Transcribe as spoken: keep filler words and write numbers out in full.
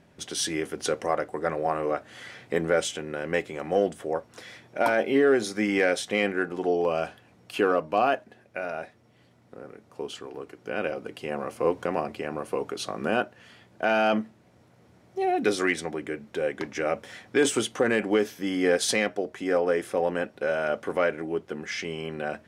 to see if it's a product we're going to want to uh, invest in uh, making a mold for. Uh, here is the uh, standard little uh, Cura butt. Uh, a closer look at that out of the camera, folk. Come on, camera, focus on that. Um, yeah, it does a reasonably good uh, good job. This was printed with the uh, sample P L A filament uh, provided with the machine. Uh,